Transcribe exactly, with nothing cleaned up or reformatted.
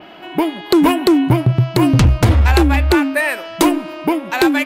Boom, boom, boom, boom. Ela vai batendo. Boom, boom. Ela vai